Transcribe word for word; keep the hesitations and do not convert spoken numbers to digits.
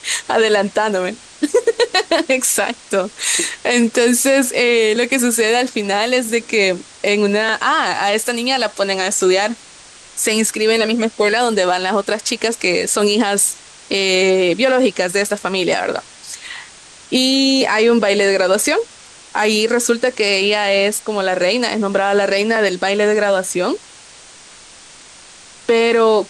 adelantándome. Exacto. Entonces, eh, lo que sucede al final es de que en una, ah, a esta niña la ponen a estudiar, se inscribe en la misma escuela donde van las otras chicas que son hijas eh, biológicas de esta familia, ¿verdad? Y hay un baile de graduación. Ahí resulta que ella es como la reina, es nombrada la reina del baile de graduación, pero